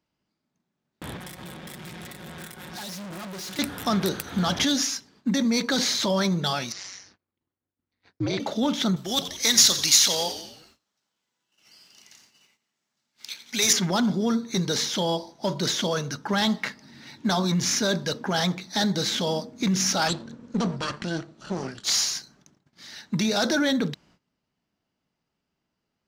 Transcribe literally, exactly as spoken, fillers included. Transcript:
As you rub the stick on the notches, they make a sawing noise. Make holes on both ends of the saw. Place one hole in the saw of the saw in the crank. Now insert the crank and the saw inside the bottle holes. The other end of